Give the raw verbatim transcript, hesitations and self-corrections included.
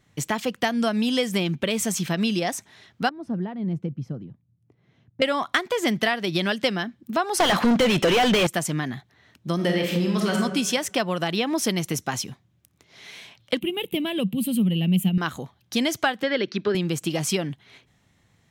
está afectando a miles de empresas y familias, vamos a hablar en este episodio. Pero antes de entrar de lleno al tema, vamos a la junta editorial de esta semana, donde definimos las noticias que abordaríamos en este espacio. El primer tema lo puso sobre la mesa Majo, quien es parte del equipo de investigación,